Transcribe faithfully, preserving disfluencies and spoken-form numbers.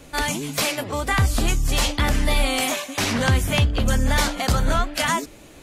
생각보다 쉽지 않네 너의 생일과 너의 번호까지